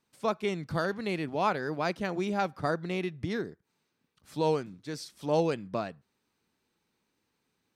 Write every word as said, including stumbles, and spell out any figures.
fucking carbonated water. Why can't we have carbonated beer? Flowing, just flowing, bud.